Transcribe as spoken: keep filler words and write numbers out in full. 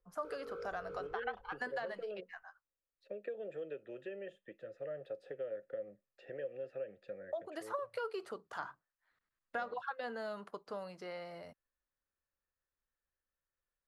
성격이 좋다라는 건 나랑 맞는다는 성격은, 얘기잖아. 성격은 좋은데 노잼일 수도 있잖아. 사람 자체가 약간 재미없는 사람 있잖아요. 어, 근데 좋은... 성격이 좋다라고 어. 하면은 보통 이제